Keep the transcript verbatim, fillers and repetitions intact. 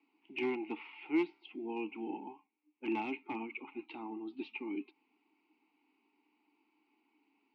During the First World War, a large part of the town was destroyed.